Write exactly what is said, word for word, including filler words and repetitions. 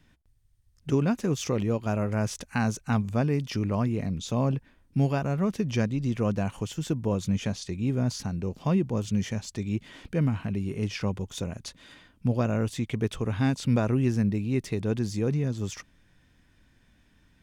دولت استرالیا قرار است از اول جولای امسال مقررات جدیدی را در خصوص بازنشستگی و صندوق‌های بازنشستگی به مرحله اجرا بگذارد. مقرراتی که به طور حتم بر روی زندگی تعداد زیادی از استرالیا